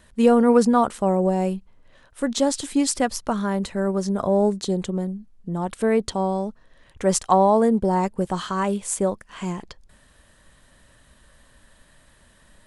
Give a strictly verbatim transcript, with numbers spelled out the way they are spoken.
The owner was not far away, for just a few steps behind her was an old gentleman, not very tall, dressed all in black with a high silk hat.